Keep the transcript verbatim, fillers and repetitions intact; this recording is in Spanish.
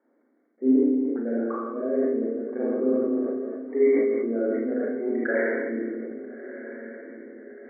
Sí, la comunidad de nuestra de la República Argentina.